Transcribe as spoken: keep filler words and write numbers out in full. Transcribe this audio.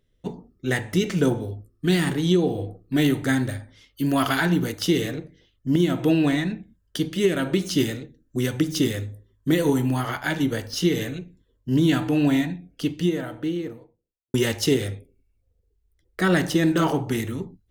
ladit lobo me aryo me Uganda i mwaka alip acel mia abongwen ki pyera abicel wi abicel me o i mwaka alip acel mia abongwen ki pyera abiro wi acel. Kala cen dok obedo